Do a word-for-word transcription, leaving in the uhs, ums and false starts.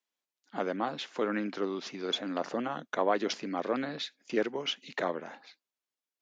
Además, fueron introducidos en la zona caballos cimarrones, ciervos y cabras.